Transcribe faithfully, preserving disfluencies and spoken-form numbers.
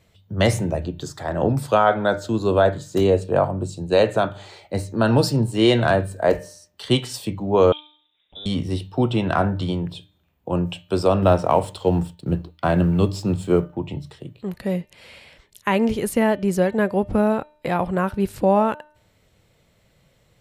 messen. Da gibt es keine Umfragen dazu, soweit ich sehe. Es wäre auch ein bisschen seltsam. Es, man muss ihn sehen als, als Kriegsfigur, die sich Putin andient und besonders auftrumpft mit einem Nutzen für Putins Krieg. Okay. Eigentlich ist ja die Söldnergruppe ja auch nach wie vor